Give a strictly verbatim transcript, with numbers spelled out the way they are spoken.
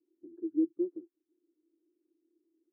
Think of your brother.